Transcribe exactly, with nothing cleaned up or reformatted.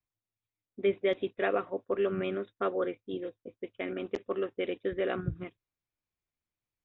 Desde allí trabajó por los menos favorecidos, especialmente por los derechos de la mujer.